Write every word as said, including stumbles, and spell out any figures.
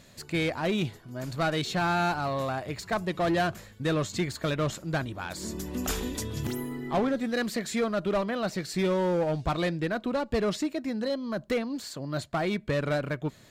que ahir ens va deixar l'excap de colla de los Xics Calerós Dani Bas. Avui no tindrem secció, naturalment, la secció on parlem de natura, però sí que tindrem temps, un espai per recuperar